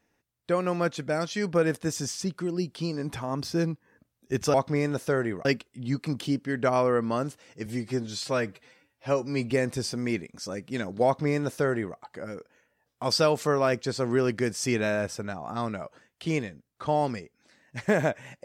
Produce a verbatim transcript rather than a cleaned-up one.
don't know much about you, but if this is secretly Kenan Thompson, it's like, walk me into thirty. Like, you can keep your dollar a month if you can just like help me get into some meetings. Like, you know, walk me into thirty Rock. Uh, I'll sell for like just a really good seat at S N L. I don't know. Kenan, call me.